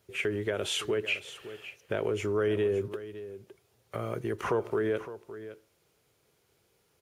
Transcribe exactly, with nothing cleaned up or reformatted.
Make sure you got a switch that was rated uh, the appropriate